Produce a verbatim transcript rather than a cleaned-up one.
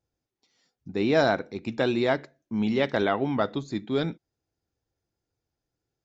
Deiadar ekitaldiak milaka lagun batu zituen